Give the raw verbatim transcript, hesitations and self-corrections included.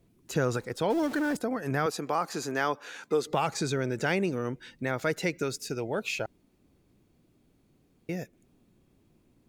Taylor's like, it's all organized, don't worry. And now it's in boxes, and now those boxes are in the dining room. Now, if I take those to the workshop, yeah.